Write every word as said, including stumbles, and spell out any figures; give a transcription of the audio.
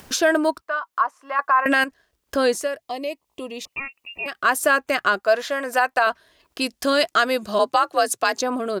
प्रदूषणमुक्त आसल्या कारणान थंयसर अनेक ट्युरिस्ट आसा तें आकर्शण जाता की थंय आमी भोंवपाक वचपाचें म्हणून